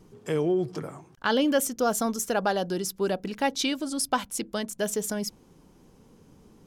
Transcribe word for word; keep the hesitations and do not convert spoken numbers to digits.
é outra. Além da situação dos trabalhadores por aplicativos, os participantes da sessão